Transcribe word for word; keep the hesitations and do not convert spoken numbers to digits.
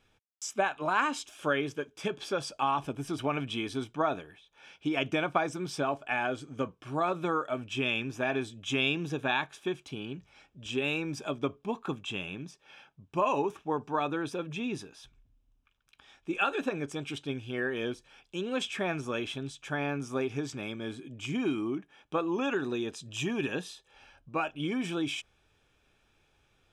It's that last phrase that tips us off that this is one of Jesus' brothers. He identifies himself as the brother of James. That is James of Acts fifteen, James of the book of James. Both were brothers of Jesus. The other thing that's interesting here is English translations translate his name as Jude, but literally it's Judas, but usually